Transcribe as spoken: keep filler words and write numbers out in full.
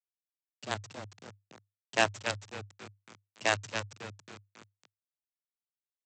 quatre, quatre, quatre, quatre, quatre,